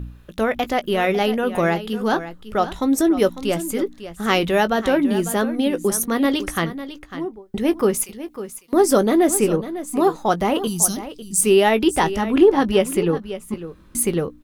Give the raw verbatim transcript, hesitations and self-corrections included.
ভাৰতৰ এটা এয়াৰলাইনৰ গৰাকী হোৱা প্ৰথমজন ব্যক্তি আছিল হায়দৰাবাদৰ নিজাম মীৰ উছমান আলী খান। বন্ধুৱে কৈছিল, মই জনা নাছিলো। মই সদায় এইজন জে আৰ ডি টাটা বুলি ভাবি আছিলো।